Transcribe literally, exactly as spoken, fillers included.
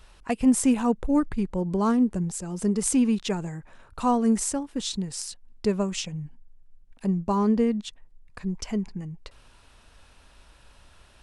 I can see how poor people blind themselves and deceive each other, calling selfishness devotion, and bondage contentment.